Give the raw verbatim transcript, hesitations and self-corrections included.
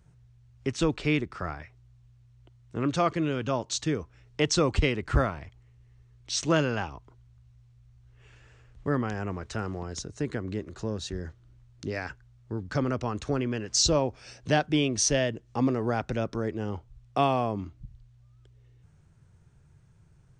It's okay to cry. And I'm talking to adults too. It's okay to cry. Just let it out. Where am I at on my time-wise? I think I'm getting close here. Yeah, we're coming up on twenty minutes. So that being said, I'm going to wrap it up right now. Um,